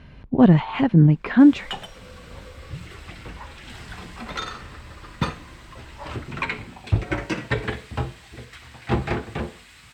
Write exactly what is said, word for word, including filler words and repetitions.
What a heavenly country.